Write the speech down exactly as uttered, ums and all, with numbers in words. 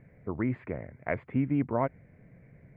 The rescan as T V brought